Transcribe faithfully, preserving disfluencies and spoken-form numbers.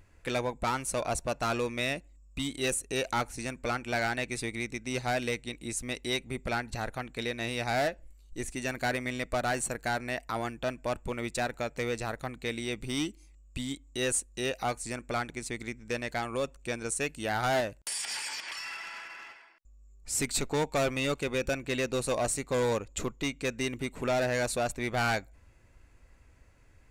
के लगभग पाँच सौ अस्पतालों में P S A oxygen plant लगाने की स्वीकृति दी है, लेकिन इसमें एक भी प्लांट झारखंड के लिए नहीं है। इसकी जानकारी मिलने पर राज्य सरकार ने आवंटन पर पुनर्विचार करते हुए झारखंड के लिए भी P S A oxygen plant की स्वीकृति देने का अनुरोध केंद्र से किया है। शिक्षकों कर्मियों के वेतन के लिए दो सौ अस्सी करोड़, छुट्टी के दिन भी खुला रहेगा स्वास्थ्य विभाग।